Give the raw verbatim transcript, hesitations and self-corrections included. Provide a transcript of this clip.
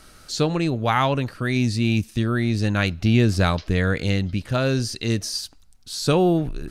So many wild and crazy theories and ideas out there, and because it's so